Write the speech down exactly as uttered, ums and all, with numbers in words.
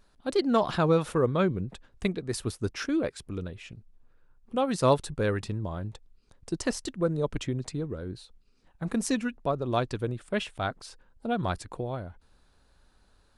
I did not, however, for a moment think that this was the true explanation, but I resolved to bear it in mind, to test it when the opportunity arose, and consider it by the light of any fresh facts that I might acquire.